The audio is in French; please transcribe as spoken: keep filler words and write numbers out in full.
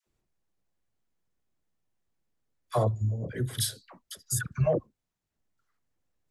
Ah, bon, écoute, c'est vraiment